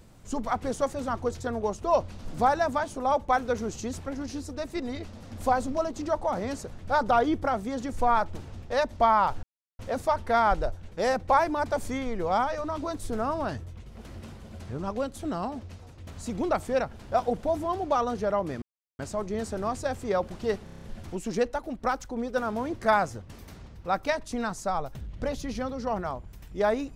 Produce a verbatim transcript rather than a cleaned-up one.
Se a pessoa fez uma coisa que você não gostou, vai levar isso lá ao páreo da justiça para a justiça definir. Faz um boletim de ocorrência. Ah, daí para vias de fato. É pá, é facada, é pai mata filho. Ah, eu não aguento isso não, ué. Eu não aguento isso não. Segunda-feira, o povo ama o balanço geral mesmo. Essa audiência nossa é fiel, porque o sujeito tá com um prato de comida na mão em casa, lá quietinho na sala, prestigiando o jornal. E aí,